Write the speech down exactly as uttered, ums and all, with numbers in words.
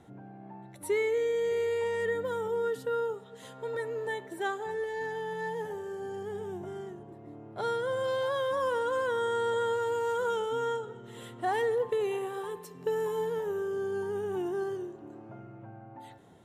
كتير موجوع ومنك زعلان، آه قلبي عتبان.